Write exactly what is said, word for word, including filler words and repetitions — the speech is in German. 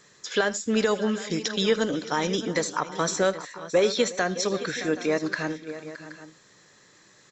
Pflanzen wiederum filtrieren und reinigen das Abwasser, welches dann zurückgeführt werden kann.